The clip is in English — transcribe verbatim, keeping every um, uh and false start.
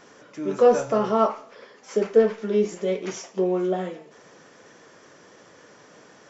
because StarHub certain place there is no line.